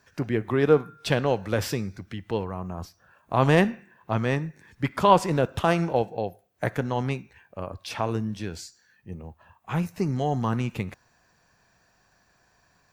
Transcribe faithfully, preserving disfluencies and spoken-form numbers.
to be a greater channel of blessing to people around us. Amen? Amen? Because in a time of, of economic uh, challenges, you know, I think more money can